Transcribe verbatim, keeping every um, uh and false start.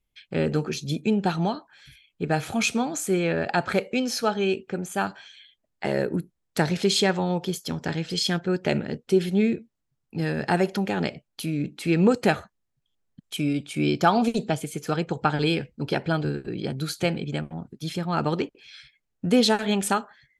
Euh, donc, je dis une par mois. Et ben, franchement, c'est euh, après une soirée comme ça, euh, où tu as réfléchi avant aux questions, tu as réfléchi un peu au thème, tu es venu euh, avec ton carnet, tu, tu es moteur, tu, tu es, as envie de passer cette soirée pour parler. Donc, il y a plein de, il y a douze thèmes évidemment différents à aborder. Déjà, rien que ça,